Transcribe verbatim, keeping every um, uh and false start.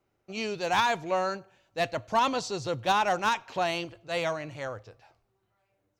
you that I've learned that the promises of God are not claimed, they are inherited.